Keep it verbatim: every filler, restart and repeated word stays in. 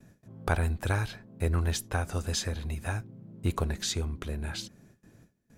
para entrar en un estado de serenidad y conexión plenas.